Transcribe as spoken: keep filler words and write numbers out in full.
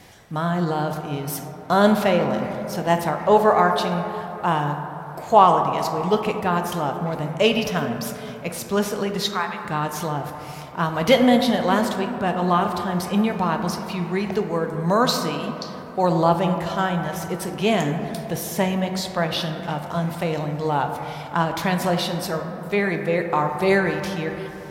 My love is unfailing. So that's our overarching uh, quality as we look at God's love more than eighty times, explicitly describing God's love. Um, I didn't mention it last week, but a lot of times in your Bibles, if you read the word mercy or loving kindness, it's again the same expression of unfailing love. Uh, translations are very, very are varied here.